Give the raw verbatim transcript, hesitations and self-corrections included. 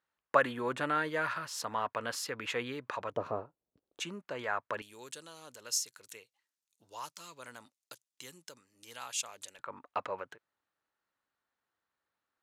परियोजनायाः समापनस्य विषये भवतः चिन्तया परियोजनादलस्य कृते वातावरणम् अत्यन्तं निराशाजनकम् अभवत्।